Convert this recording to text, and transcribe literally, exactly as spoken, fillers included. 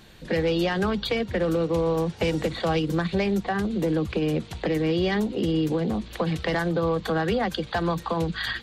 Preveía anoche, pero luego empezó a ir más lenta de lo que preveían y bueno, pues esperando todavía. Aquí estamos con